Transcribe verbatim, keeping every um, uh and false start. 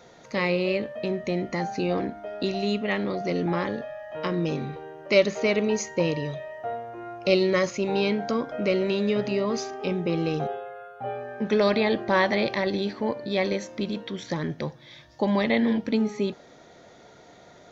caer en tentación y líbranos del mal. Amén. Tercer misterio: el nacimiento del Niño Dios en Belén. Gloria al Padre, al Hijo y al Espíritu Santo, como era en un principio,